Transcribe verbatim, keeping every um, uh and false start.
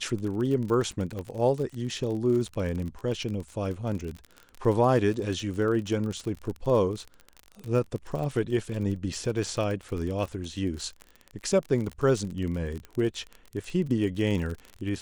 for the reimbursement of all that you shall lose by an impression of five hundred, provided, as you very generously propose, that the profit, if any, be set aside for the author's use, excepting the present you made, which, if he be a gainer, it is